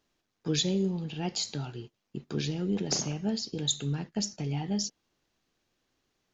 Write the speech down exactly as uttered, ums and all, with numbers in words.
Poseu-hi un raig d'oli i poseu-hi les cebes i les tomàquets tallades.